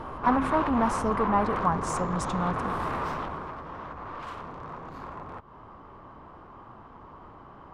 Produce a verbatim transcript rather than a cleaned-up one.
I'm afraid we must say goodnight at once, said Mister Northrop.